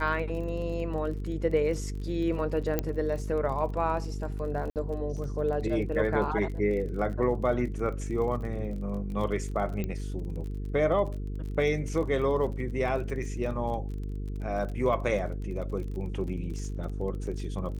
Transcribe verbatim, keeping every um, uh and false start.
ucraini, molti tedeschi, molta gente dell'Est Europa si sta fondendo comunque con la Sì, gente credo che, locale. che la globalizzazione non, non risparmi nessuno, però penso che loro più di altri siano eh, più aperti da quel punto di vista, forse ci sono